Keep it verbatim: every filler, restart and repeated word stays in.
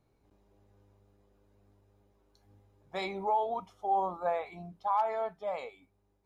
They rode for the entire day.